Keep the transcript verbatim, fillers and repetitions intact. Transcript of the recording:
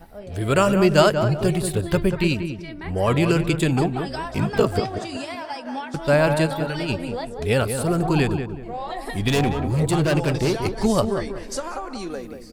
వివరాల మీద ఇంతటి శ్రద్ధ పెట్టి మాడ్యులర్ కిచెన్ను ఇంత తయారు చేస్తారని నేను అస్సలు అనుకోలేదు. ఇది నేను ఊహించిన దానికంటే ఎక్కువ.